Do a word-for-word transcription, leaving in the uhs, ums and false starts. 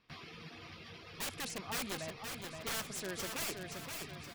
After some argument, the officers agreed.